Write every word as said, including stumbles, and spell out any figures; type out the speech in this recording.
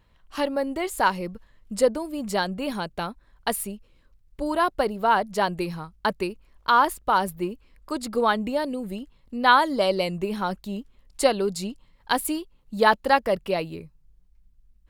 ਹਰਿਮੰਦਰ ਸਾਹਿਬ ਜਦੋਂ ਵੀ ਜਾਂਦੇ ਹਾਂ ਤਾਂ ਅਸੀਂ ਪੂਰਾ ਪਰਿਵਾਰ ਜਾਂਦੇ ਹਾਂ ਅਤੇ ਆਸ ਪਾਸ ਦੇ ਕੁੱਝ ਗੁਆਂਢੀਆਂ ਨੂੰ ਵੀ ਨਾਲ ਲੈ ਲੈਂਦੇ ਹਾਂ ਕਿ ਚੱਲੋਂ ਜੀ ਅਸੀਂ ਯਾਤਰਾ ਕਰਕੇ ਆਈਏ।